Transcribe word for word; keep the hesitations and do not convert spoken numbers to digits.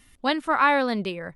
When for Ireland, dear?